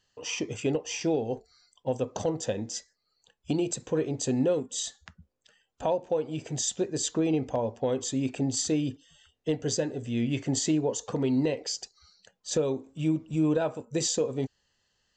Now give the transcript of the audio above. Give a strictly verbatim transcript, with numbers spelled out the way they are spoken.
if you're not sure of the content, you need to put it into notes. PowerPoint, you can split the screen in PowerPoint so you can see in presenter view, you can see what's coming next. So you you would have this sort of